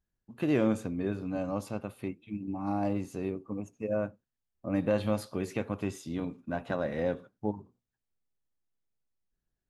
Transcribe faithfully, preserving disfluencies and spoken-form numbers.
criança mesmo, né? Nossa, tá feio demais. Aí eu comecei a, a lembrar de umas coisas que aconteciam naquela época. Pô,